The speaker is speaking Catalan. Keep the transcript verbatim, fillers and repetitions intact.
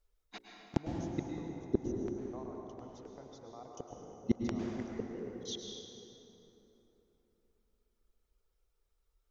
Molts títols espanyols van ser cancel·lats per motius arbitraris.